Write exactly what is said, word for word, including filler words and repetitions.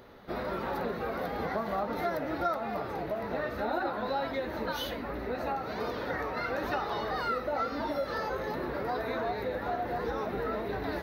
Kolay gelsin. Beşa. Beşa.